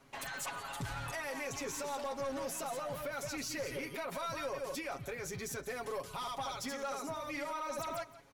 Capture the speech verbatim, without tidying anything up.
É neste sábado no Salão Fest Xerri Carvalho, dia treze de setembro, a partir das nove horas da noite.